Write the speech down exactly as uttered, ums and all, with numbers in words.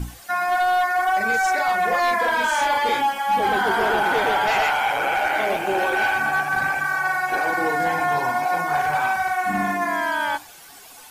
And it's Scott, what you got is sucking. Oh boy. Oh my God.